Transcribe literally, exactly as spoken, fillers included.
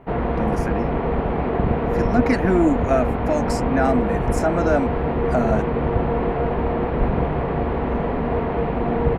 publicity. If you look at who uh, folks nominated, some of them uh,